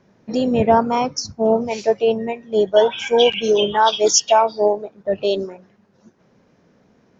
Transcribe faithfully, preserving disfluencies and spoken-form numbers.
The Miramax home entertainment label through Buena Vista Home Entertainment.